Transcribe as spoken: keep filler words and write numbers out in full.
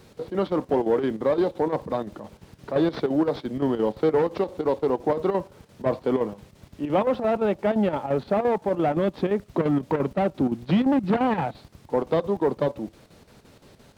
Vecinos El Polvorín, Radio Zona Franca, calle Segura sin número, cero ocho cero cero cuatro, Barcelona. Y vamos a darle caña al sábado por la noche con Cortatu, Jimmy Jazz. Cortatu, Cortatu.